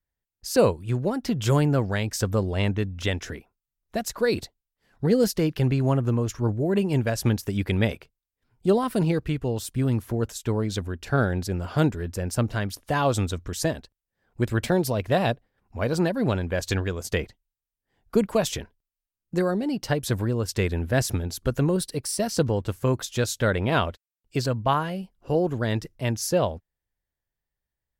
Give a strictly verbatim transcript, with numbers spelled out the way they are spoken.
So, you want to join the ranks of the landed gentry. That's great. Real estate can be one of the most rewarding investments that you can make. You'll often hear people spewing forth stories of returns in the hundreds and sometimes thousands of percent. With returns like that, why doesn't everyone invest in real estate? Good question. There are many types of real estate investments, but the most accessible to folks just starting out is a buy, hold rent, and sell.